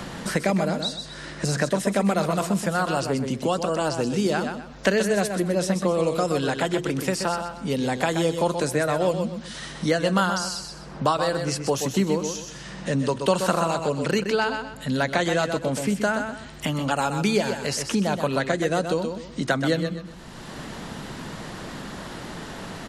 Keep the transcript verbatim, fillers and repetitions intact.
catorce cámaras. Esas catorce cámaras van a funcionar las veinticuatro horas del día. Tres de las primeras se han colocado en la calle Princesa y en la calle Cortes de Aragón. Y además va a haber dispositivos en Doctor Cerrada con Ricla, en la calle Dato con Fita, en Gran Vía, esquina con la calle Dato, y también